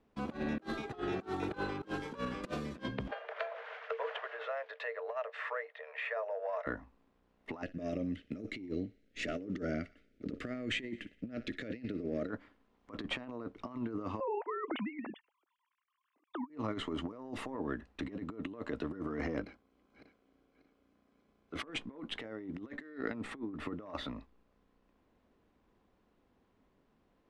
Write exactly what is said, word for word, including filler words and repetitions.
boats were designed to take a lot of freight in shallow water. Flat-bottomed, no keel, shallow draft, with a prow shaped not to cut into the water, but to channel it under the hull. The wheelhouse was well forward to get a good look at the river ahead. The first boats carried liquor and food for Dawson.